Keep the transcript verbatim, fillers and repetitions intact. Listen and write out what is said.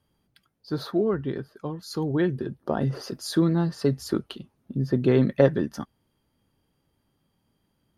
The sword is also wielded by Setsuna Seitsuki in the game Ableton.